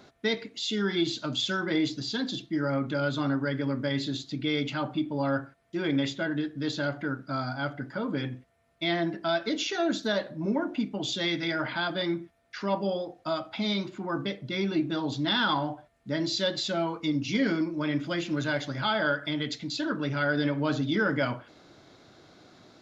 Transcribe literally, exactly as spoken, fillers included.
thick series of surveys the Census Bureau does on a regular basis to gauge how people are doing. They started this after uh, after COVID, and uh, it shows that more people say they are having trouble uh, paying for daily bills now than said so in June when inflation was actually higher, and it's considerably higher than it was a year ago.